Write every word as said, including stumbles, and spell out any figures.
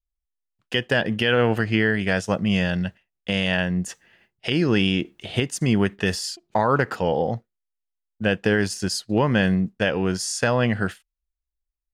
get that, get over here. You guys let me in. And Haley hits me with this article that there's this woman that was selling her